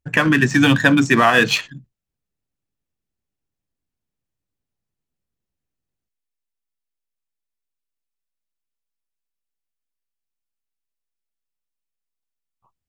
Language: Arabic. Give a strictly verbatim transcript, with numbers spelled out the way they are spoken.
كمل السيزون الخامس يبقى عايش.